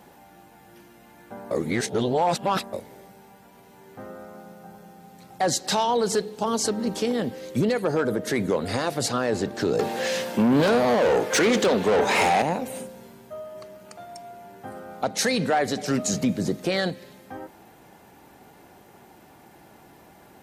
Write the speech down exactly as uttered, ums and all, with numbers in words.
Are you still lost? As tall as it possibly can. You never heard of a tree growing half as high as it could. No, trees don't grow half. A tree drives its roots as deep as it can.